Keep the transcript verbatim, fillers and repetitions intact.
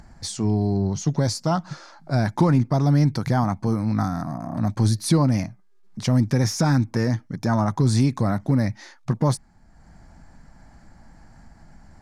su, su questa, eh, con il Parlamento che ha una, una, una posizione, diciamo, interessante, mettiamola così, con alcune proposte